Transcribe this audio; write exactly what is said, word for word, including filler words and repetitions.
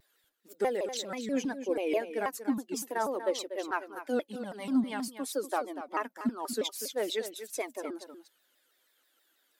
В далечна Южна Корея градска магистрала беше премахната и на нейно място създаден парк, носещ свежест в центъра на